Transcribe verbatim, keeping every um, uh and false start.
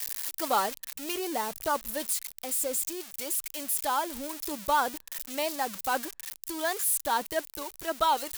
ਇੱਕ ਵਾਰ ਮੇਰੇ ਲੈਪਟਾਪ ਵਿੱਚ S S D disc install ਹੋਣ ਤੋਂ ਬਾਅਦ ਮੈਂ ਲਗਭਗ ਤੁਰੰਤ ਸਟਾਰਟਅੱਪ ਤੋਂ ਪ੍ਰਭਾਵਿਤ